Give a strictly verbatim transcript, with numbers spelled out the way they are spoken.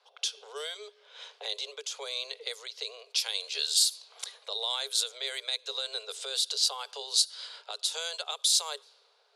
room, and in between everything changes. The lives of Mary Magdalene and the first disciples are turned upside